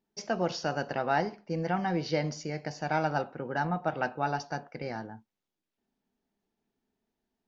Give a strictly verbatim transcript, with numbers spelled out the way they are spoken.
Aquesta borsa de treball tindrà una vigència que serà la del programa per la qual ha estat creada.